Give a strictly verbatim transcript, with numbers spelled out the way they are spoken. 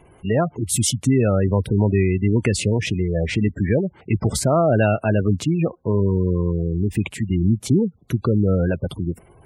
l'air et de susciter euh, éventuellement des, des vocations chez les, chez les plus jeunes. Et pour ça, à la, à la Voltige, on effectue des meetings, tout comme euh, la patrouille.